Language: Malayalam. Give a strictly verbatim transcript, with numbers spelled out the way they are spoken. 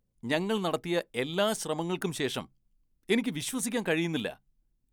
ഞങ്ങൾ നടത്തിയ എല്ലാ ശ്രമങ്ങൾക്കും ശേഷം എനിക്ക് വിശ്വസിക്കാൻ കഴിയുന്നില്ല!